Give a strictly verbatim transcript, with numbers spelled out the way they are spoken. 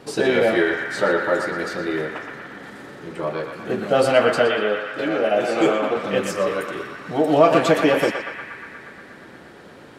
So if your starter card's going to mix into your, your draw deck. It doesn't ever tell you to do that. So it's, it, we'll, we'll have to check the F A Q.